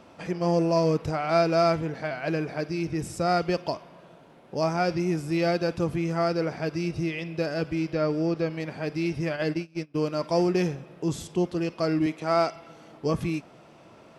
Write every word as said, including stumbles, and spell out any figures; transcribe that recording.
رحمه الله تعالى في على الحديث السابق، وهذه الزيادة في هذا الحديث عند أبي داود من حديث علي دون قوله استطرق الوكاء، وفي